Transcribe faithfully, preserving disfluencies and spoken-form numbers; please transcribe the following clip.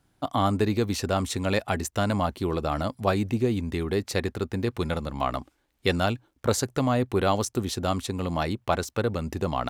ആന്തരിക വിശദാംശങ്ങളെ അടിസ്ഥാനമാക്കിയുള്ളതാണ് വൈദിക ഇന്ത്യയുടെ ചരിത്രത്തിന്റെ പുനർനിർമ്മാണം, എന്നാൽ പ്രസക്തമായ പുരാവസ്തു വിശദാംശങ്ങളുമായി പരസ്പരബന്ധിതമാണ്.